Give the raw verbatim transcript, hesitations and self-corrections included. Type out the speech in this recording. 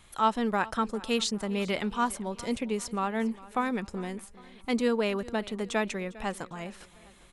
often brought complications and made it impossible to introduce modern farm implements and do away with much of the drudgery of peasant life.